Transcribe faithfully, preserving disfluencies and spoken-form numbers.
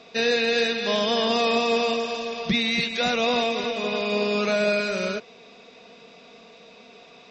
ما بیقراره